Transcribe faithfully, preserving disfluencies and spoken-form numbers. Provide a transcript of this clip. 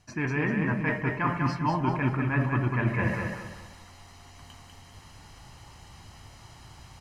Ces raies n'affectent qu'un plissement de quelques mètres de calcaire.